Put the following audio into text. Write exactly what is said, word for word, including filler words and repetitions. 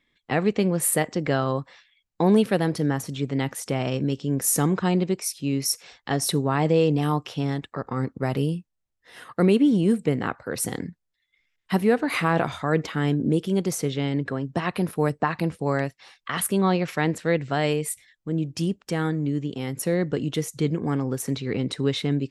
Everything was set to go, only for them to message you the next day, making some kind of excuse as to why they now can't or aren't ready. Or maybe you've been that person. Have you ever had a hard time making a decision, going back and forth, back and forth, asking all your friends for advice when you deep down knew the answer, but you just didn't want to listen to your intuition